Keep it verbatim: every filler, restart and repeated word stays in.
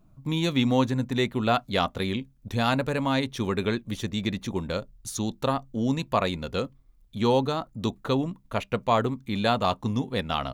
ആത്മീയ വിമോചനത്തിലേക്കുള്ള യാത്രയിൽ ധ്യാനപരമായ ചുവടുകൾ വിശദീകരിച്ചുകൊണ്ട് സൂത്ര ഊന്നിപ്പറയുന്നത് യോഗ ദുഃഖവും കഷ്ടപ്പാടും ഇല്ലാതാക്കുന്നുവെന്നാണ്.